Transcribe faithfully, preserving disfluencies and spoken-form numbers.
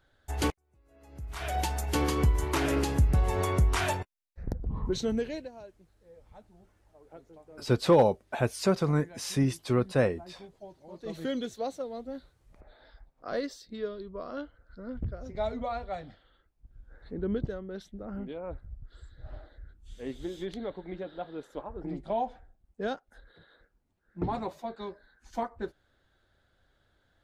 The top had certainly ceased to rotate. Ich filme das Wasser, warte. Eis hier überall. Sogar überall rein. In der Mitte am besten dahin. Ja. Ich will, will nicht mal gucken, nicht dass das zu hart ist. Nicht drauf? Ja. Motherfucker, fuck the